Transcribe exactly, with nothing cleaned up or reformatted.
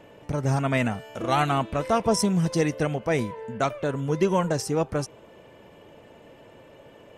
ప్రధానమైన రాణా ప్రతాపసింహ చరిత్రముపై డాక్టర్ ముదిగొండ శివప్రసాద్